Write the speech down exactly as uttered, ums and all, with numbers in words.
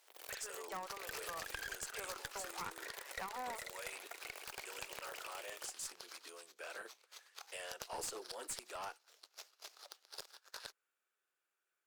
就是教这么一个这个动画，然后。And also, once he got